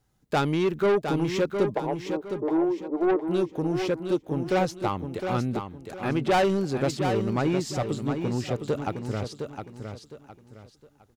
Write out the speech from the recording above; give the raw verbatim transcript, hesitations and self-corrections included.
تعمیٖر گوٚو کُنوُہ شیٚتھ تہٕ باہ شیٚتھ تہٕ کُنوُہ شیٚتھ تہٕ کُنتٕرہَس تام تہِ اند تہٕ امہِ جایہِ ہٕنٛز رسم رونمٲیی سپٕز کُنوُہ شیٚتھ تہٕ اکتٕرہَس